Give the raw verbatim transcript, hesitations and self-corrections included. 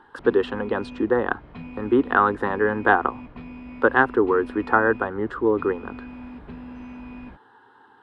expedition against Judea, and beat Alexander in battle, but afterwards retired by mutual agreement.